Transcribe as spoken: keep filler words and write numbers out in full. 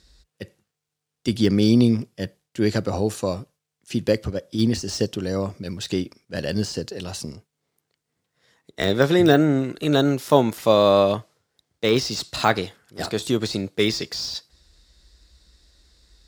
at det giver mening, at du ikke har behov for feedback på hver eneste sæt, du laver, med måske hvert andet sæt, eller sådan. Ja, i hvert fald en eller anden, en eller anden form for basispakke. Man ja. skal styre på sine basics.